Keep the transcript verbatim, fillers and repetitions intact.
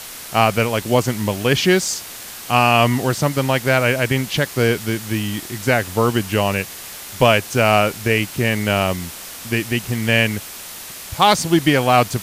uh, that it like wasn't malicious um, or something like that. I, I didn't check the, the, the exact verbiage on it, but uh, they can um, they they can then possibly be allowed to